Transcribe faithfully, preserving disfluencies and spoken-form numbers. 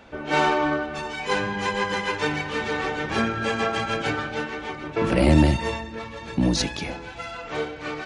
Время музыки.